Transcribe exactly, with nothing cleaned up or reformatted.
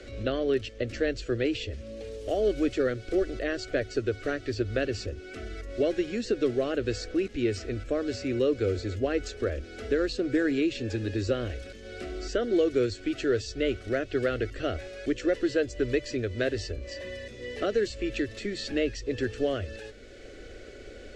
knowledge, and transformation, all of which are important aspects of the practice of medicine. While the use of the rod of Asclepius in pharmacy logos is widespread, there are some variations in the design. Some logos feature a snake wrapped around a cup, which represents the mixing of medicines. Others feature two snakes intertwined.